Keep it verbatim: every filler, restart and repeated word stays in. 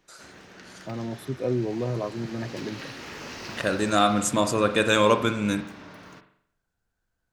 انا مبسوط قوي والله العظيم ان انا كلمتك. خلينا اعمل اسمع صوتك كده تاني ورب ان